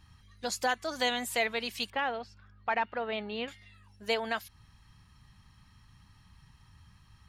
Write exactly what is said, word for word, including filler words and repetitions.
Los datos deben ser verificados para provenir de una